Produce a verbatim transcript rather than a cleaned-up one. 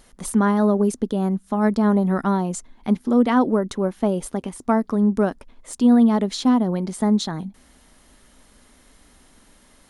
The smile always began far down in her eyes and flowed outward to her face like a sparkling brook stealing out of shadow into sunshine.